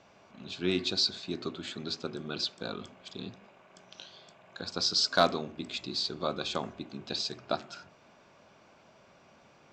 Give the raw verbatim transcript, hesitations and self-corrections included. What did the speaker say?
Deci vrei aici să fie totuși unde stă de mers pe el, știi? Ca asta să scadă un pic, știi, să se vadă așa un pic intersectat.